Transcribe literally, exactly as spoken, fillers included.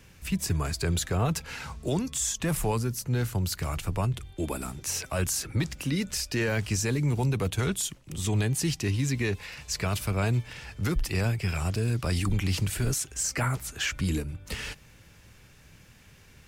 Vizemeister im Skat und der Vorsitzende vom Skatverband Oberland. Als Mitglied der Geselligen Runde Bad Tölz, so nennt sich der hiesige Skatverein, wirbt er gerade bei Jugendlichen fürs Skatspielen.